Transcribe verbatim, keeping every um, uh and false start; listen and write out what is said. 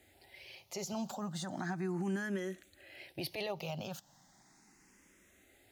Til sådan nogle produktioner har vi jo hundrede med. Vi spiller jo gerne efter.